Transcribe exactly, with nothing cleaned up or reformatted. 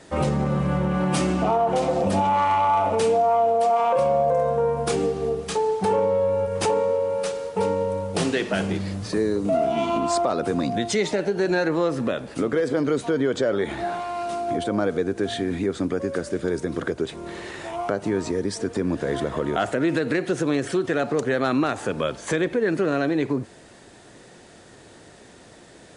Unde-i Patrick? Se spală pe mâini. De ce ești atât de nervos, Bud? Lucrez pentru studio, Charlie. Ești o mare vedetă și eu sunt plătit ca să te ferezi de încurcături. Patty, o ziaristă, te mută aici la Hollywood. Asta nu-i de dreptul să mă insulte la propria mea masă, Bud. Se repede într-una la mine cu...